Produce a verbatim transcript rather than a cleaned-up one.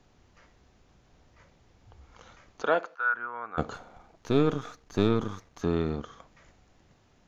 тракторенок тыр тыр тыр